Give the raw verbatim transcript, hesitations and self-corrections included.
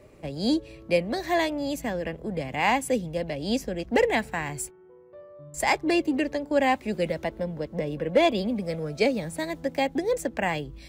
bayi dan menghalangi saluran udara sehingga bayi sulit bernafas. Saat bayi tidur tengkurap juga dapat membuat bayi berbaring dengan wajah yang sangat dekat dengan spray.